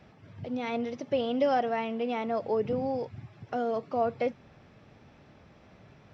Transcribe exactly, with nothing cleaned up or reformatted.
ഞാൻ എൻ്റെ അടുത്ത് പെയിൻറ് കുറവായതുകൊണ്ട് ഞാൻ ഒരു കോട്ടൺ